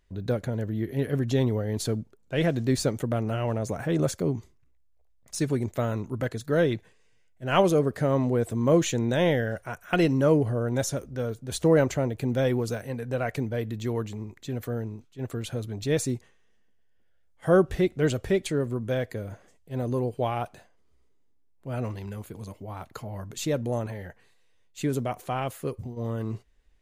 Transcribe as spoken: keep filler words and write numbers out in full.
the duck hunt every year, every January. And so they had to do something for about an hour. And I was like, hey, let's go see if we can find Rebecca's grave. And I was overcome with emotion there. I, I didn't know her. And that's how, the, the story I'm trying to convey was that, and that I conveyed to George and Jennifer and Jennifer's husband, Jesse. Her pic, there's a picture of Rebecca in a little white, well, I don't even know if it was a white car, but she had blonde hair. She was about five foot one.